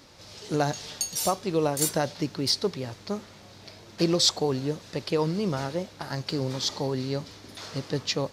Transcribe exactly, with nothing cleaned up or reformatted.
La particolarità di questo piatto è lo scoglio, perché ogni mare ha anche uno scoglio e perciò